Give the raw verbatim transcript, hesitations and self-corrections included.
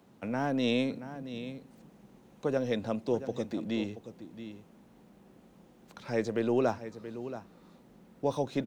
หน้านี้หน้านี้ก็ยังเห็นทำตัวปกติดีใครจะไปรู้ล่ะใครจะไปรู้ล่ะว่าเขาคิด